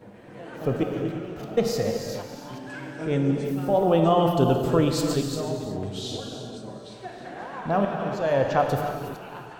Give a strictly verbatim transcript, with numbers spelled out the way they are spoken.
for being implicit in following after the priest's examples. Now in Isaiah chapter